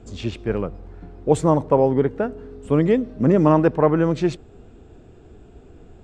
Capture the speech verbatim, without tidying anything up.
шешіп бере алады. Осыны анықтап алу керек та. Содан кейін міне мынандай проблеманы шешіп